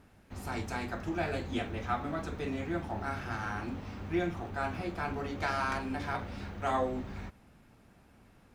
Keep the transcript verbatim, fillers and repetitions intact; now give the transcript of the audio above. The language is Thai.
ใส่ใจกับทุกรายละเอียดเลยครับไม่ว่าจะเป็นในเรื่องของอาหารเรื่องของการให้การบริการนะครับเรา